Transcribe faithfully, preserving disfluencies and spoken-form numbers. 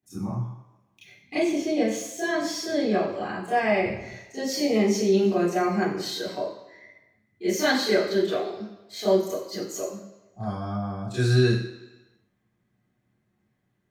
是吗？哎、欸，其实也算是有啦，在就去年去英国交换的时候，也算是有这种说走就走。啊、呃，就是